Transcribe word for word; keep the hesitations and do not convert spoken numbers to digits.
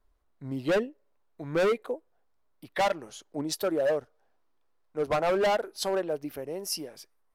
Miguel, un médico, y Carlos, un historiador. Nos van a hablar sobre las diferencias